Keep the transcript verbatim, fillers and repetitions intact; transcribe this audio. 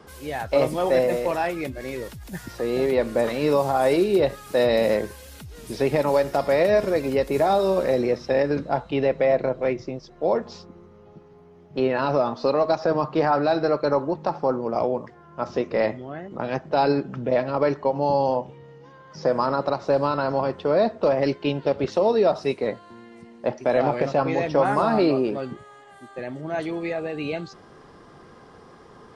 Y a todos este, los nuevos que estén por ahí, bienvenidos. Sí, bienvenidos ahí. Este, yo soy G noventa P R, Guille Tirado, Eliezer aquí de P R Racing Sports. Y nada, nosotros lo que hacemos aquí es hablar de lo que nos gusta Fórmula uno. Así que bueno, van a estar, vean a ver cómo semana tras semana hemos hecho esto. Es el quinto episodio, así que esperemos que sean muchos más. más y... Nos, nos, tenemos una lluvia de D Ms